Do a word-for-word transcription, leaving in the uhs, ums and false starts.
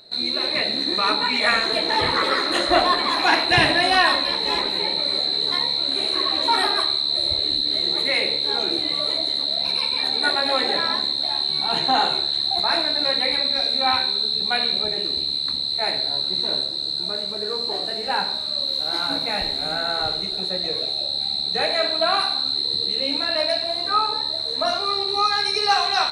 Gila kan? Babi ah. Patah saya. Okey, betul. Nak bangun aja. Bangun dulu, jangan gerak kembali kepada tu. Kan? Kita kembali pada rokok tadilah. Ha, kan? Ha, begitu saja. Jangan pula bila Iman dah kata itu, makmum dua orang gelak pula.